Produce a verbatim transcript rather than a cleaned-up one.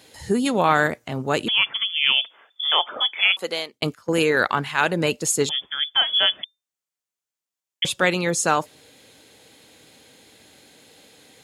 who you are and what you confident and clear on how to make decisions. Spreading yourself